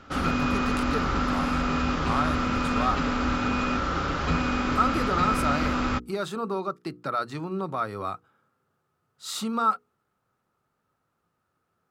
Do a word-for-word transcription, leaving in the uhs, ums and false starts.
火が溶けてきてるのか。はい、こんにちは。アンケート何歳？癒しの動画って言ったら自分の場合は島